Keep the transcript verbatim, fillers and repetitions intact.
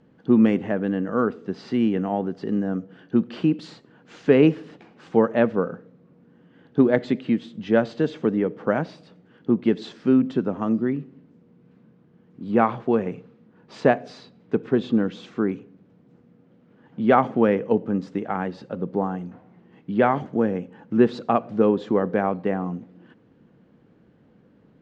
who made heaven and earth, the sea, and all that's in them, who keeps faith forever, who executes justice for the oppressed, who gives food to the hungry. Yahweh sets the prisoners free. Yahweh opens the eyes of the blind. Yahweh lifts up those who are bowed down.